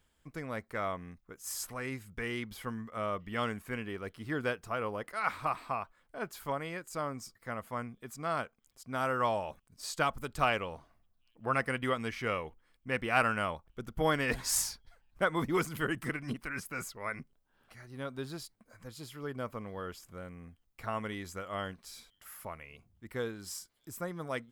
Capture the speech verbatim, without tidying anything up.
Something like um, Slave Babes from uh, Beyond Infinity. Like, you hear that title, like, ah, ha, ha, that's funny. It sounds kind of fun. It's not. It's not at all. Stop at the title. We're not going to do it on the show. Maybe, I don't know. But the point is, that movie wasn't very good, and neither is this one. God, you know, there's just there's just really nothing worse than comedies that aren't funny. Because it's not even like